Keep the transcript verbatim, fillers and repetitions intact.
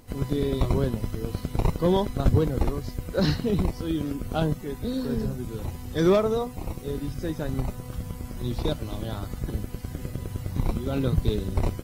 Porque más bueno que vos. ¿Cómo? Más bueno que vos. Soy un ángel. Eduardo, eh, dieciséis años. El infierno, mirá. Vivan los que